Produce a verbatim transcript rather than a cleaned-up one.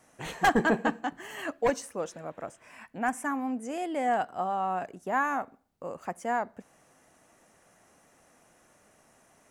Очень сложный вопрос. На самом деле, я, хотя